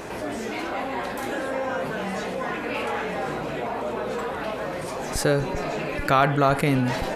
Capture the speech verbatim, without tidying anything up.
Sir card block అయింది.